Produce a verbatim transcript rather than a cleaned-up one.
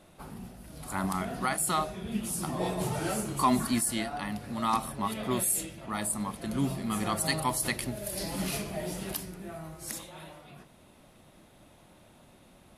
Dreimal Ricer, dann kommt easy ein Monarch, macht Plus, Ricer macht den Loop, immer wieder aufs Deck raufstecken.